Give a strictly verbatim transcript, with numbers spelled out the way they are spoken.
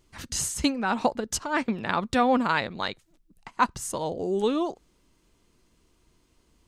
I have to sing that all the time now, don't I? I'm like, absolutely.